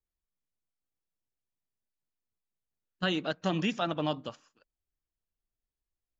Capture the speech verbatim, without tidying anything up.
طيب التنظيف انا بنظف.